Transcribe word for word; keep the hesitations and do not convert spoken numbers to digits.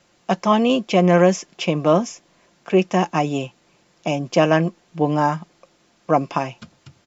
Attorney General's Chambers Kreta Ayer and Jalan Bunga Rampai